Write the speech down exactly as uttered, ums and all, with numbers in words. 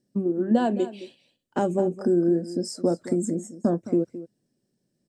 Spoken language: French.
On a, mais avant que ce soit pris enfin que